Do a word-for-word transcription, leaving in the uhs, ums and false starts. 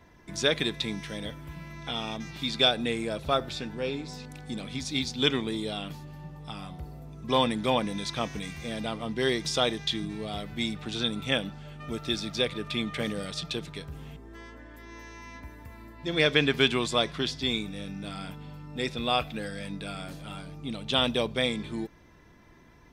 executive team trainer. Um, he's gotten a uh, five percent raise. You know, he's, he's literally uh, um, blowing and going in this company, and I'm, I'm very excited to uh, be presenting him with his executive team trainer uh, certificate. Then we have individuals like Christine and uh, Nathan Lochner and uh, uh, you know, John Delbane, who